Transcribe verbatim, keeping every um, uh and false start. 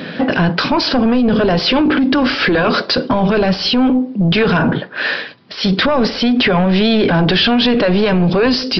à transformer une relation plutôt flirt en relation durable. Si toi aussi tu as envie de changer ta vie amoureuse, tu